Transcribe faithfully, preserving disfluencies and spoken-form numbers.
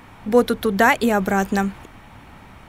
боту туда и обратно.